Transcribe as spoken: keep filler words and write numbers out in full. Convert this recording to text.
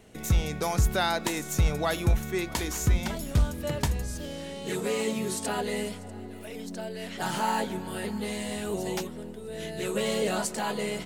Don't start dating. Why you fake listen? The way you style it, the how you money, oh. The way you style it.